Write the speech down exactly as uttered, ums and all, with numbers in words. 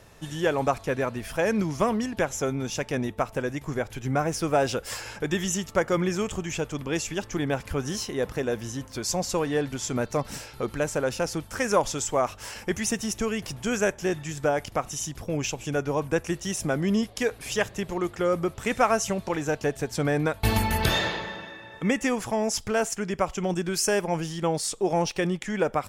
Il y a l'embarcadère des Frênes où vingt mille personnes chaque année partent à la découverte du marais sauvage. Des visites pas comme les autres du château de Bressuire tous les mercredis. Et après la visite sensorielle de ce matin, place à la chasse au trésor ce soir. Et puis c'est historique, deux athlètes du S B A C participeront au championnat d'Europe d'athlétisme à Munich. Fierté pour le club, préparation pour les athlètes cette semaine. Météo France place le département des Deux-Sèvres en vigilance orange canicule à partir